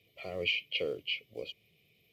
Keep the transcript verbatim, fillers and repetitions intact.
parish church was